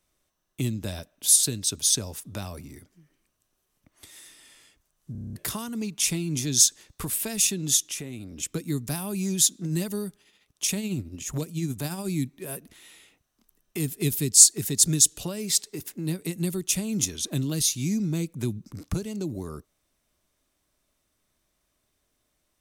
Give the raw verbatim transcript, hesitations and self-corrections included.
in that sense of self-value. Economy changes, professions change, but your values never change. What you value, uh, if if it's if it's misplaced, it, ne- it never changes unless you make the put in the work.